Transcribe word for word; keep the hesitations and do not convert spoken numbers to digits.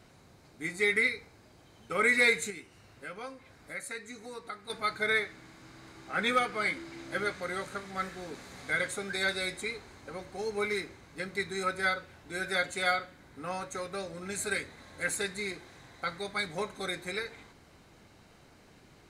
BJD डरी जाइछि एवं एसएचजी को तंको पाखरे आनिबा पई एबे पर्यवेक्षक मान को डायरेक्शन दिया जाइछि एवं को भली जेमती दुई हजार दुई हजार चार नौ चौदह उन्नीस रे एसएचजी तंको पई भोट करिथिले